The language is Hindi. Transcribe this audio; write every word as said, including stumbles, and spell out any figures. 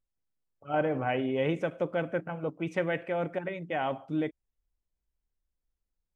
अरे भाई यही सब तो करते थे हम लोग पीछे बैठ के, और करें क्या अब ले।